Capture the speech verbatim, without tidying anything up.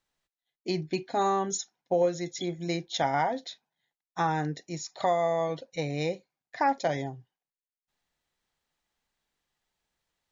it becomes positively charged and is called a cation.